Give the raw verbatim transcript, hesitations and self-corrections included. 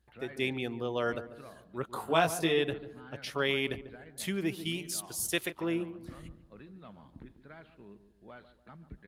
that Damian Lillard requested a trade to the Heat specifically.